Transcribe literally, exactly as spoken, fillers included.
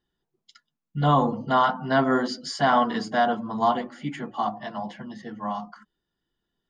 No, not Never's sound is that of melodic future pop and alternative rock.